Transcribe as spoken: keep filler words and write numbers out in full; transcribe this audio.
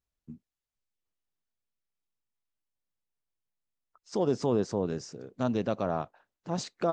そうです、そうです、そうです。なんで、だから、確か